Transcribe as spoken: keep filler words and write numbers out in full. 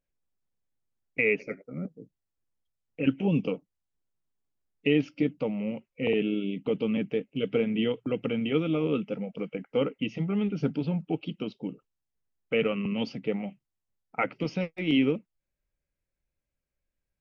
Exactamente. El punto es que tomó el cotonete, le prendió, lo prendió del lado del termoprotector y simplemente se puso un poquito oscuro, pero no se quemó. Acto seguido,